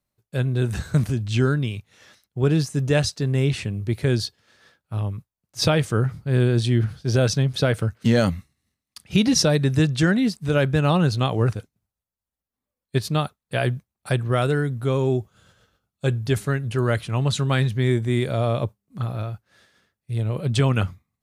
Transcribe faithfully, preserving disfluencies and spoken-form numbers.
and the, the journey? What is the destination? Because um, Cypher, as you, is that his name? Cypher. Yeah. He decided the journeys that I've been on is not worth it. It's not. I, I'd rather go a different direction. Almost reminds me of the, uh, uh, you know, a Jonah.